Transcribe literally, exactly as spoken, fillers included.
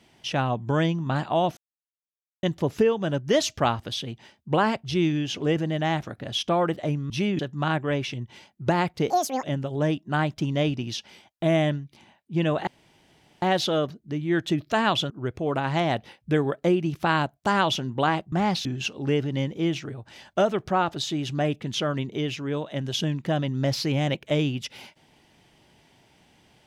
shall bring my offering. In fulfillment of this prophecy, black Jews living in Africa started a Jewish migration back to Israel in the late nineteen eighties. And, you know, as of the year two thousand report I had, there were eighty-five thousand black Jews living in Israel. Other prophecies made concerning Israel and the soon-coming Messianic age